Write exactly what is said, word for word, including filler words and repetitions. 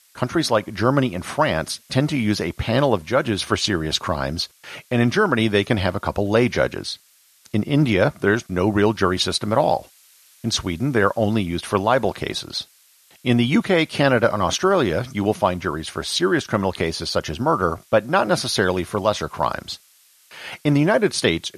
Countries like Germany and France tend to use a panel of judges for serious crimes, and in Germany they can have a couple lay judges. In India, there's no real jury system at all. In Sweden, they are only used for libel cases. In the U K, Canada, and Australia, you will find juries for serious criminal cases such as murder, but not necessarily for lesser crimes. In the United States,